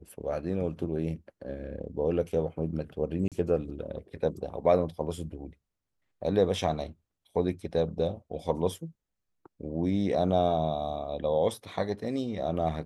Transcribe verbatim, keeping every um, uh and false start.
فبعدين قلت له ايه، أه بقول لك يا ابو حميد ما توريني كده الكتاب ده وبعد ما تخلصه اديهولي. قال لي يا باشا عينيا، خد الكتاب ده وخلصه، وانا لو عوزت حاجة تاني انا